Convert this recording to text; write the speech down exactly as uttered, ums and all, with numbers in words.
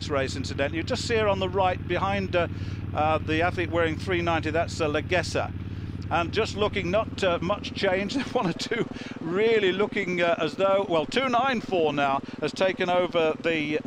race, incidentally. You just see her on the right behind uh, uh, the athlete wearing three ninety. That's uh, Legessa. And just looking, not uh, much change. One or two really looking uh, as though, well, two ninety-four now has taken over the